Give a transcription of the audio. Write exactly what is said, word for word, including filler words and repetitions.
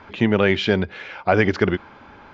accumulation. I think it's going to be